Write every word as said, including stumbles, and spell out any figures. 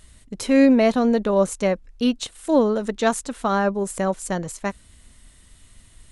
The two met on the doorstep, each full of a justifiable self-satisfaction.